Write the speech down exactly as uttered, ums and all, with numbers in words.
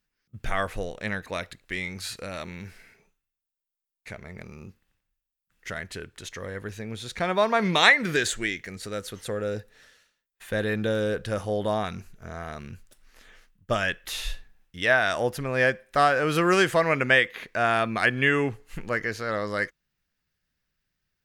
powerful intergalactic beings um, coming and trying to destroy everything was just kind of on my mind this week. And so that's what sort of fed into to Hold On. Um, but yeah, ultimately I thought it was a really fun one to make. Um, I knew, like I said, I was like,